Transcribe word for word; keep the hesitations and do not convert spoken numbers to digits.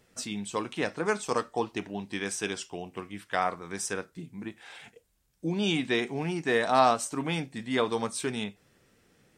Simsol, che attraverso raccolte punti, tessere scontro, gift card, tessere a timbri, unite, unite a strumenti di automazioni